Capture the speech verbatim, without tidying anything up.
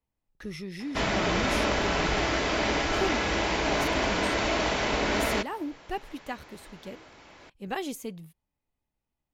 que je juge par le Et c'est là où, pas plus tard que ce week-end, eh ben, j'ai cette